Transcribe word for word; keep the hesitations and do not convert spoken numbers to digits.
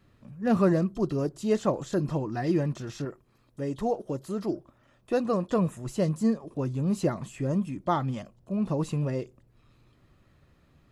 任何人不得接受渗透来源指示、委托或资助、捐赠政府现金或影响选举、罢免、公投行为。